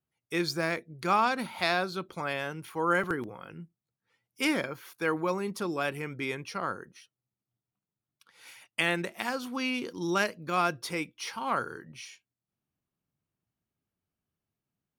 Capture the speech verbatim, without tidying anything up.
is that God has a plan for everyone if they're willing to let him be in charge. And as we let God take charge,